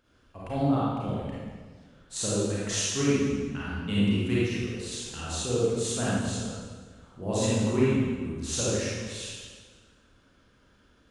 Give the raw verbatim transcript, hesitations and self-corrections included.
Upon that point, so extreme an individualist as Herbert Spencer was in agreement with the socialists.